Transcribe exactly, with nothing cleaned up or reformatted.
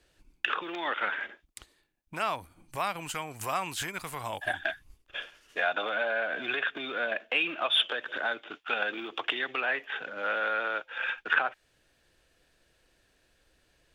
Goedemorgen. Nou, waarom zo'n waanzinnige verhoging? Ja, er, uh, u ligt nu uh, één aspect uit het uh, nieuwe parkeerbeleid. Uh, het gaat